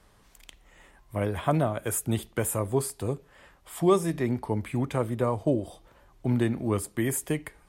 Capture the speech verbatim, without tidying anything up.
Weil Hannah es nicht besser wusste, fuhr sie den Computer wieder hoch, um den U S B-Stick